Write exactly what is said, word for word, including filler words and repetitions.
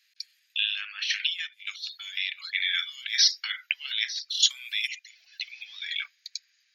La mayoría de los aerogeneradores actuales son de este último modelo.